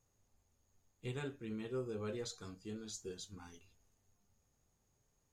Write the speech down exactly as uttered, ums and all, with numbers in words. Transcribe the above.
Era el primero de varias canciones de Smile.